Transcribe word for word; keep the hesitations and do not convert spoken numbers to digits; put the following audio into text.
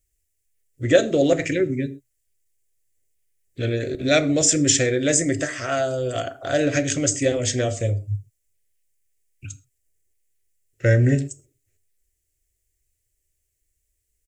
بجد والله بكلمك بجد. يعني اللاعب المصري مش هي... لازم يرتاح اقل حاجه خمس ايام عشان يعرف يلعب. فاهمني؟